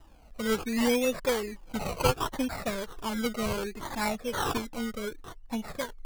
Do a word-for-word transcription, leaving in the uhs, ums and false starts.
When his meal was done, he stretched himself on the ground beside his sheep and goats, and slept.